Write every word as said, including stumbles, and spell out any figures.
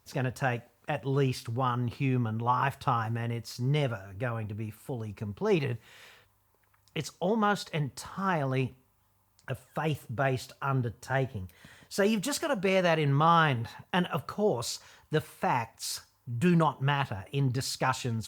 it's going to take at least one human lifetime and it's never going to be fully completed. It's almost entirely a faith-based undertaking. So you've just got to bear that in mind. And of course, the facts do not matter in discussions